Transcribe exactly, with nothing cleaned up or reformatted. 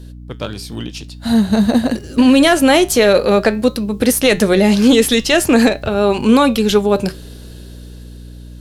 пытались вылечить? Меня, знаете, как будто бы преследовали они, если честно, многих животных.